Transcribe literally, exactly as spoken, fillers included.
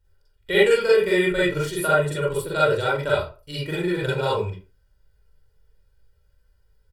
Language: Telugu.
టెండూల్కర్ కెరీర్పై దృష్టి సారించిన పుస్తకాల జాబితా ఈ క్రింది విధంగా ఉంది.